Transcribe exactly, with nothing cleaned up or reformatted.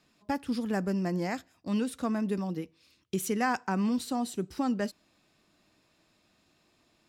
pas toujours de la bonne manière, on ose quand même demander. Et c'est là, à mon sens, le point de bascule.